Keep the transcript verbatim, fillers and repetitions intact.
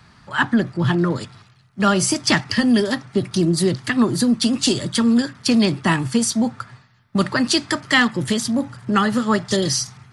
áp lực của Hà Nội đòi siết chặt hơn nữa việc kiểm duyệt các nội dung chính trị ở trong nước trên nền tảng Facebook. Một quan chức cấp cao của Facebook nói với Reuters.